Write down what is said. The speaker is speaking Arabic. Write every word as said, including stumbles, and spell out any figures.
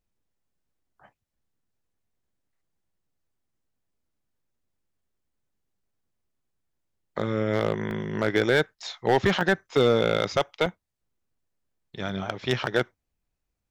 آم، مجالات، هو في حاجات آه، ثابتة، يعني في حاجات